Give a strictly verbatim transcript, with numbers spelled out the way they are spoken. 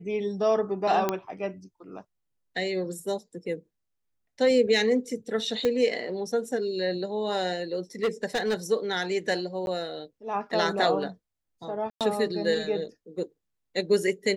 دي الضرب بقى اه والحاجات دي كلها. ايوه بالظبط كده. طيب يعني انت ترشحي لي مسلسل اللي هو اللي قلت لي اتفقنا في ذوقنا عليه ده اللي هو العتاولة اه العتاولة. اه شوفي بصراحة جميل جدا. ال- الجزء الثاني